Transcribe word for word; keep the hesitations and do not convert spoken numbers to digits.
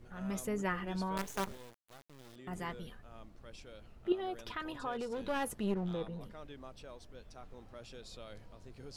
مثل زهرمار ساخت عذبیان. بیایید کمی هالیوود رو از بیرون ببینیم.